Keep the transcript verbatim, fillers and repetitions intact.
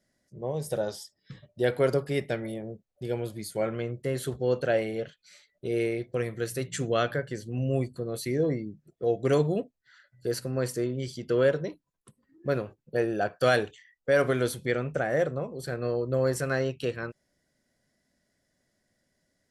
¿no? Estarás de acuerdo que también, digamos, visualmente supo traer, eh, por ejemplo, este Chewbacca, que es muy conocido, y, o Grogu, que es como este viejito verde, bueno, el actual, pero pues lo supieron traer, ¿no? O sea, no, no ves a nadie quejando.